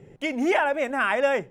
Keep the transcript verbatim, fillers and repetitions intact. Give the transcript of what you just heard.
กินเหี้ยอะไรไม่เห็นหายเลย